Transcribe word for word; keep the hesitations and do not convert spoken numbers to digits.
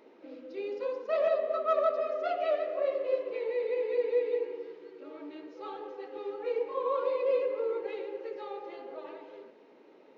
Jesus said, "Come out to sing Him when He came. Join in songs that glorify Him who reigns exalted bright."